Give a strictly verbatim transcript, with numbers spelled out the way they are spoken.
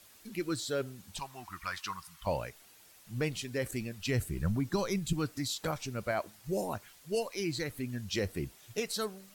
I think it was um, Tom Walker, who plays Jonathan Pye, mentioned effing and jeffing, and we got into a discussion about why. What is effing and jeffing? It's a